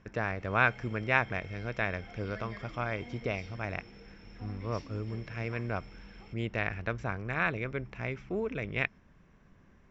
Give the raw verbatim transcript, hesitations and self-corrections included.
เข้าใจแต่ว่าคือมันยากแหละฉันเข้าใจแต่เธอก็ต้องค่อยๆชี้แจงเข้าไปแหละอืมว่าแบบเออเมืองไทยมันแบบมีแต่อาหารตามสั่งนะอะไรเงี้ยเป็นไทยฟู้ดอะไรเงี้ย